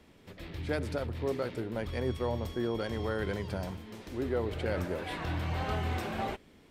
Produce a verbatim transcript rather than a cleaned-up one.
Chad's the type of quarterback that can make any throw on the field, anywhere, at any time. We go with Chad Gillis.